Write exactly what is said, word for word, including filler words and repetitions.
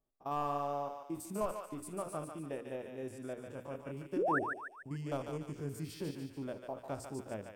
uh, it's not it's not something that that there's like macam pada kita, oh, we are going to transition into like podcast full time.